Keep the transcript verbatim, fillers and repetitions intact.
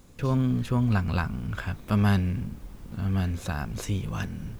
ช่วงช่วงหลังๆครับประมาณประมาณ สามสี่ วัน